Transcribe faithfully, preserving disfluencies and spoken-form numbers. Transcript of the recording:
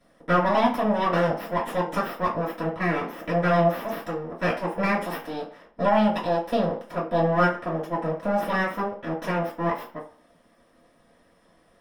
I will inconvenience what's in tough Western parts, and by insisting that His Majesty Louis the eighteenth had been welcomed with enthusiasm and transports for